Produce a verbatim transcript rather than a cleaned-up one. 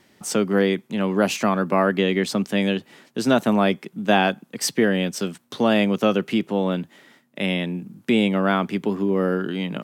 so great, you know, restaurant or bar gig or something. There's there's nothing like that experience of playing with other people and and being around people who are, you know,